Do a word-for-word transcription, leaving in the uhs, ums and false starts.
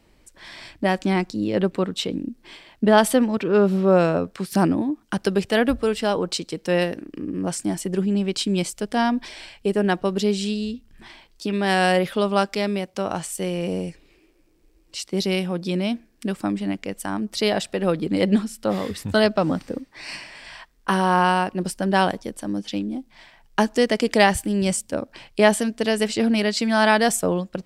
dát nějaké doporučení. Byla jsem v Pusanu a to bych teda doporučila určitě. To je vlastně asi druhý největší město tam. Je to na pobřeží. Tím rychlovlakem je to asi čtyři hodiny. Doufám, že nekecám. Tři až pět hodin. Jedno z toho. Už to nepamatuju. A nebo se tam dá letět samozřejmě. A to je taky krásné město. Já jsem teda ze všeho nejradši měla ráda Soul,